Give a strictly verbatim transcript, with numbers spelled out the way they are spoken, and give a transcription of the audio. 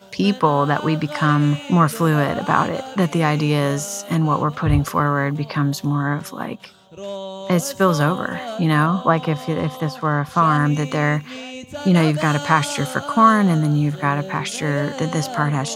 people that we become more fluid about it, that the ideas and what we're putting forward becomes more of like, it spills over, you know? Like if if this were a farm, that there, you know, you've got a pasture for corn and then you've got a pasture that this part has